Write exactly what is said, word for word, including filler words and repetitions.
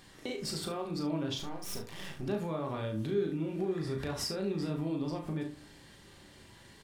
Et ce soir, nous avons la chance d'avoir de nombreuses personnes. Nous avons dans un premier